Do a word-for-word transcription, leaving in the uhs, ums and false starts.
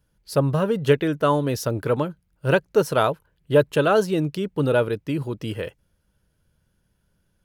संभावित जटिलताओं में संक्रमण, रक्तस्राव या चालाज़ियन की पुनरावृत्ति होती है।